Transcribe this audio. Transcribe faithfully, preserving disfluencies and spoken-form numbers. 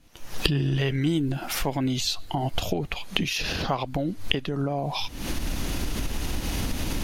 Les mines fournissent entre autres du charbon et de l'or.